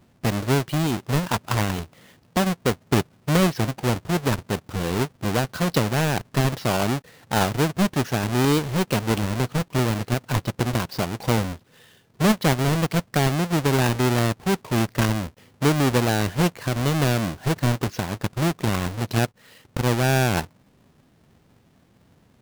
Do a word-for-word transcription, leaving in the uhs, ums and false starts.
เป็นเรื่องที่น่าอับอายต้องปกปิดไม่สมควรพูดอย่างเปิดเผยหรือว่าเข้าใจว่าการสอนอ่าเรื่องเพศศึกษานี้ให้แก่บุตรหลานในครอบครัวนะครับอาจจะเป็นดาบสองคมนอกจากนั้นนะครับการไม่มีเวลาดูแลพูดคุยกันไม่มีเวลาให้คำแนะนำให้คำปรึกษากับลูกหลานนะครับเพราะว่า